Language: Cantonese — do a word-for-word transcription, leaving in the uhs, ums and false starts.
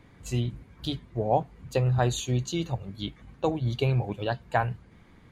字，結果淨係樹枝同葉都已經冇咗一根